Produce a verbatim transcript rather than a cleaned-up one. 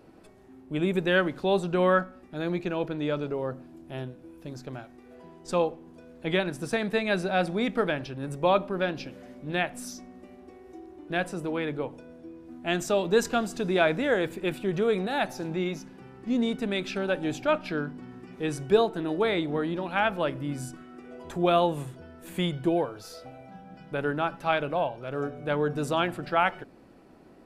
We leave it there, we close the door, and then we can open the other door and things come out. So again, it's the same thing as, as weed prevention. It's bug prevention. Nets. Nets is the way to go. And so this comes to the idea, if, if you're doing nets and these, you need to make sure that your structure is built in a way where you don't have like these twelve feet doors that are not tied at all, that are that were designed for tractor.